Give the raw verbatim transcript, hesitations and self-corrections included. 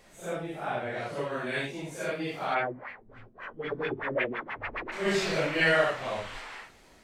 seventy-five. I got over nineteen seventy-five, which is a miracle.